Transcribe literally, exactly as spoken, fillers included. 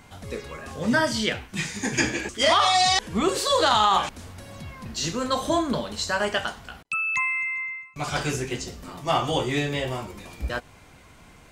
ってこれ同じやん。嘘だ。自分の本能に従いたかった。まあ格付けチェック、まあもう有名番組や